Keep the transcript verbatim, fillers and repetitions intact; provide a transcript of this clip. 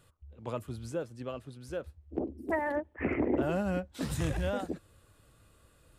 باغا الفلوس بزاف انت باغا الفلوس بزاف اه